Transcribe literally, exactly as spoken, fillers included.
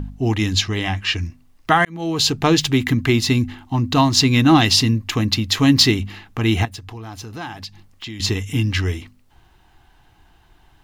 audience reaction. Barrymore was supposed to be competing on Dancing in Ice in twenty twenty, but he had to pull out of that due to injury.